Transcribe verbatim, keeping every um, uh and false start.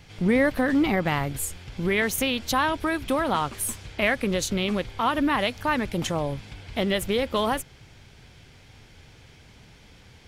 rear curtain airbags, rear seat child-proof door locks, air conditioning with automatic climate control. And this vehicle has